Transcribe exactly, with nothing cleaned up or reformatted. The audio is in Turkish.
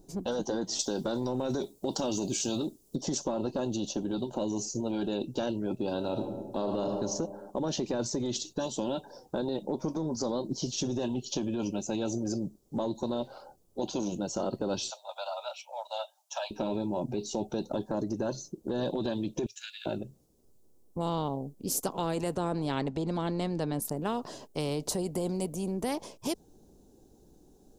Evet evet, işte ben normalde o tarzda düşünüyordum. iki üç bardak anca içebiliyordum. Fazlasında böyle gelmiyordu yani ar- ardı arkası. Ama şekersize geçtikten sonra yani oturduğumuz zaman iki kişi bir demlik içebiliyoruz. Mesela yazın bizim balkona otururuz mesela arkadaşlarımla beraber. Orada çay kahve muhabbet, sohbet akar gider ve o demlikte biter yani. Wow, işte aileden yani benim annem de mesela e, çayı demlediğinde hep